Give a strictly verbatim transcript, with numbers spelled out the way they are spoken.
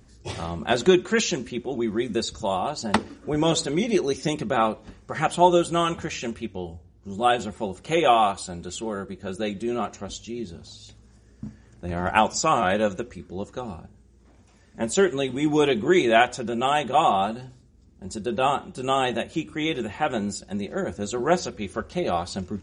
Um, as good Christian people, we read this clause, and we most immediately think about perhaps all those non-Christian people whose lives are full of chaos and disorder because they do not trust Jesus. They are outside of the people of God. And certainly we would agree that to deny God and to de- deny that he created the heavens and the earth is a recipe for chaos and